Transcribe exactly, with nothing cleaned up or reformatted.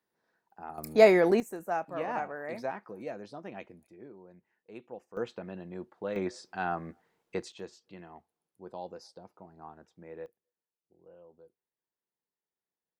Um, yeah, your lease is up or yeah, whatever, right? Exactly. Yeah, there's nothing I can do. And April first, I'm in a new place. Um, it's just, you know, with all this stuff going on, it's made it a little bit